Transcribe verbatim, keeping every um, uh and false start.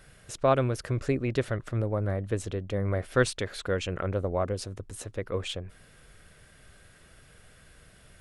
This bottom was completely different from the one I had visited during my first excursion under the waters of the Pacific Ocean.